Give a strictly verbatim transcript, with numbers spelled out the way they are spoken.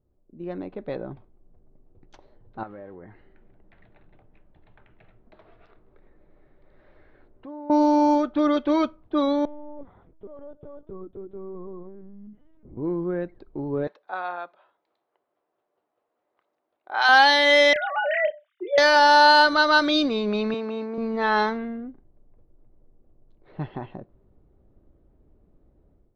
Dígame qué pedo. A ver, güey. Tú, tú, tú, tú. Move it, move it up. Ay, ya, mamá mini, mi, mi, mi, mi, nan.